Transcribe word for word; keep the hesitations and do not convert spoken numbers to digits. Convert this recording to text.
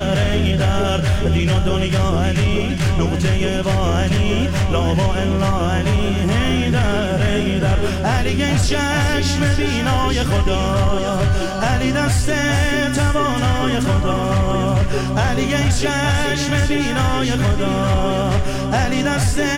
دين الدنيا علي نقطة وعلي لا إلا علي هیدر هیدر علی چشم بینای خدا علی دست توانای خدا علی چشم بینای خدا علی دست